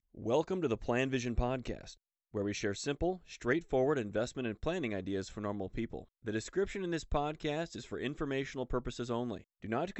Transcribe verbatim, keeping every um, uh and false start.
Welcome to the Plan Vision Podcast, where we share simple, straightforward investment and planning ideas for normal people. The description in this podcast is for informational purposes only. Do not